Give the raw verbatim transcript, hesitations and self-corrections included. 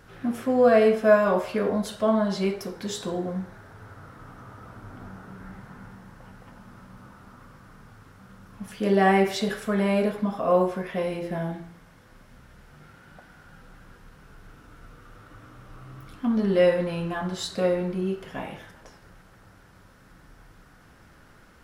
En voel even of je ontspannen zit op de stoel. Of je lijf zich volledig mag overgeven aan de leuning, aan de steun die je krijgt.